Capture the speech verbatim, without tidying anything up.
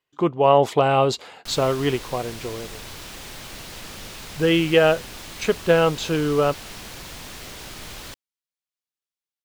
good wildflowers, so really quite enjoyable. The uh, trip down to uh,